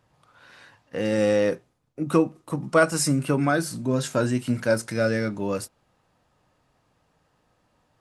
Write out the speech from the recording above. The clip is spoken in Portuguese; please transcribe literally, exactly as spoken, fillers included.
É, o que eu, que o prato assim, que eu mais gosto de fazer aqui em casa, que a galera gosta.